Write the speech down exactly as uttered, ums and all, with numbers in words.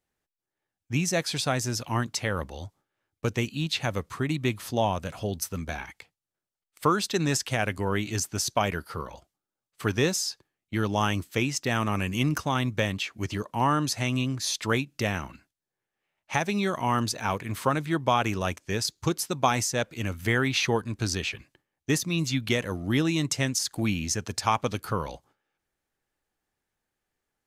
These exercises aren't terrible, but they each have a pretty big flaw that holds them back. First in this category is the spider curl. For this, you're lying face down on an inclined bench with your arms hanging straight down. Having your arms out in front of your body like this puts the bicep in a very shortened position. This means you get a really intense squeeze at the top of the curl.